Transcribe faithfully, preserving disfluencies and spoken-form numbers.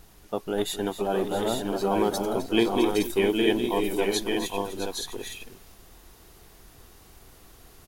The population of Lalibela is almost completely Ethiopian Orthodox Christian.